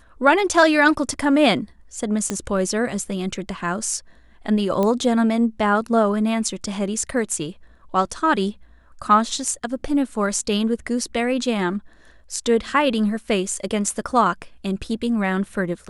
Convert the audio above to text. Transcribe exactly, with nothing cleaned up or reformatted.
"Run and tell your uncle to come in," said Missus Poyser as they entered the house, and the old gentleman bowed low in answer to Hetty's curtsy, while Totty, conscious of a pinafore stained with gooseberry jam, stood hiding her face against the clock and peeping round furtively.